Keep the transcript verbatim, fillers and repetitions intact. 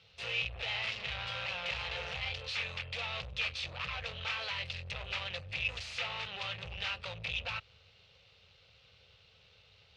Sleeping on, gotta let you go, get you out of my life. Don't wanna be with someone who not gonna be by